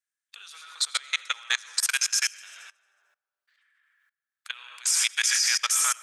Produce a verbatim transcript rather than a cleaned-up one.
Pero es una consola viejita, una Xbox trescientos sesenta. Pero pues mi P C sí es bastante